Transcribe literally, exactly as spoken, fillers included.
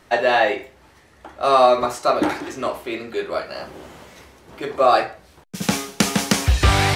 a day. Oh, my stomach is not feeling good right now. Goodbye.